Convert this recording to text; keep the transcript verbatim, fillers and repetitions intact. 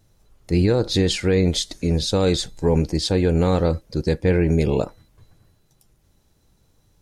The yachts ranged in size from the Sayonara to the Perimilla.